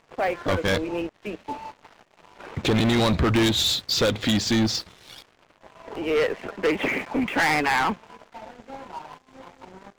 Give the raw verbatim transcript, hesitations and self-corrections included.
quite critical. Okay. We need feces. Can anyone produce said feces? Yes, they, we try now.